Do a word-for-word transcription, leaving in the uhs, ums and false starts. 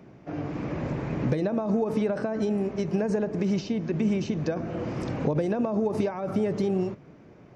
بينما هو في رخاء إذ نزلت به شدة به شدة وبينما هو في عافية